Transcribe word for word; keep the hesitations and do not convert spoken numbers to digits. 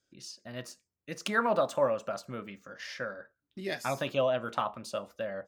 And it's it's Guillermo del Toro's best movie for sure. Yes. I don't think he'll ever top himself there.